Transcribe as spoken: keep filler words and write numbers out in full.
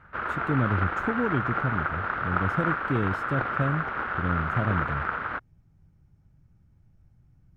쉽게 말해서 초보를 뜻합니다. 뭔가 새롭게 시작한 그런 사람이다.